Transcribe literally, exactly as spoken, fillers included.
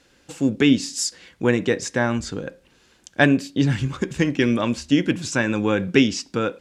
beasts when it gets down to it. And, you know, you might think I'm stupid for saying the word beast, but